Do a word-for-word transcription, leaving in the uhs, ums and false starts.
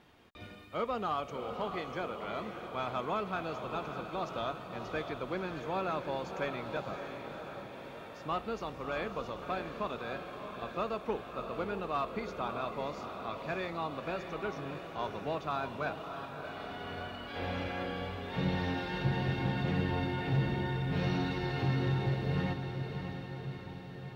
Over now to Hawkinge Aerodrome, where Her Royal Highness the Duchess of Gloucester inspected the Women's Royal Air Force Training Depot. Smartness on parade was of fine quality, a further proof that the women of our peacetime Air Force are carrying on the best tradition of the wartime wear.